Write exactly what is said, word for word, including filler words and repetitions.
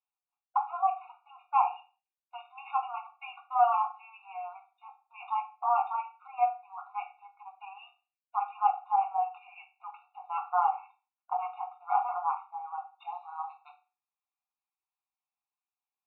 I feel like something's safe. There's me having like a big blowout New Year is just me like uh, like preempting what the next year's gonna be. So I do like to play it low key and still keep in that mode. And then tend to be a bit relaxed anyway in general.